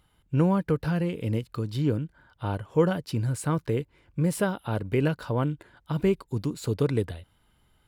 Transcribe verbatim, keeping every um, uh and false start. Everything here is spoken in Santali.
ᱱᱚᱣᱟ ᱴᱚᱴᱷᱟᱨᱮ ᱮᱱᱮᱪ ᱠᱚ ᱡᱤᱭᱚᱱ ᱟᱨ ᱦᱚᱲᱟᱜ ᱪᱤᱱᱦᱟᱹ ᱥᱟᱣᱛᱮ ᱢᱮᱥᱟ ᱟᱨ ᱵᱮᱞᱟ ᱠᱷᱟᱣᱟᱱ ᱟᱵᱮᱜᱽ ᱩᱫᱩᱜ ᱥᱚᱫᱚᱨ ᱞᱮᱫᱟᱭ ᱾